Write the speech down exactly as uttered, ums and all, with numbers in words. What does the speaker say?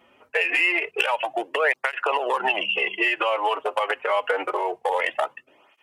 pe zi, le-au făcut doi, și că nu vor nimic. Ei doar vor să facă ceva pentru comunitate.